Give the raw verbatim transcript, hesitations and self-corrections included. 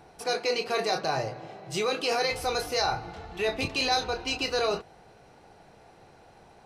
करके निखर जाता है। जीवन की हर एक समस्या ट्रैफिक की लाल बत्ती की तरह